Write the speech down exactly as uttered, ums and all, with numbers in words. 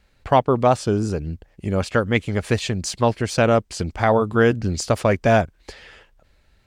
proper buses and, you know, start making efficient smelter setups and power grids and stuff like that.